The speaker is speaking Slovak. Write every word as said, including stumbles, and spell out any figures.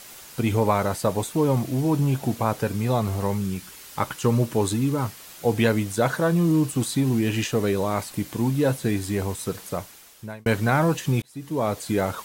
Prihovára sa vo svojom úvodníku páter Milan Hromník. A k čomu pozýva? Objaviť zachraňujúcu silu Ježišovej lásky prúdiacej z jeho srdca. Najmä v náročných situáciách,